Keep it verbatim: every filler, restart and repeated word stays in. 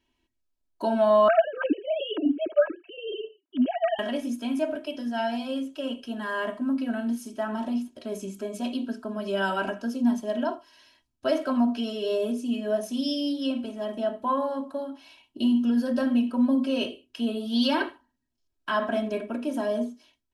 como resistencia, porque tú sabes que, que nadar como que uno necesita más res- resistencia y pues como llevaba rato sin hacerlo, pues como que he decidido así, empezar de a poco, incluso también como que quería aprender porque, ¿sabes?